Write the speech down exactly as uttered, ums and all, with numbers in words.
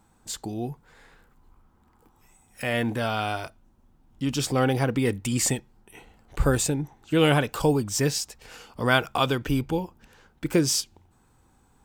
school. And uh, you're just learning how to be a decent person. You learn how to coexist around other people, because